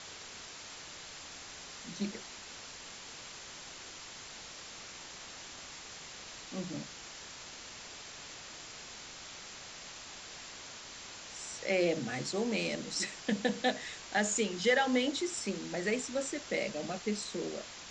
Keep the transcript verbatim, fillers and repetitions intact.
Diga. Uhum. É, mais ou menos. Assim, geralmente sim, mas aí se você pega uma pessoa